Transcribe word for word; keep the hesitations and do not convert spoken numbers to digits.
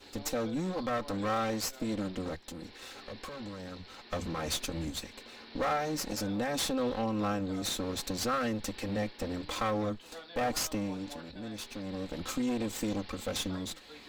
to tell you about the Rise Theater Directory, a program of Maestro Music. Rise is a national online resource designed to connect and empower backstage and administrative and creative theater professionals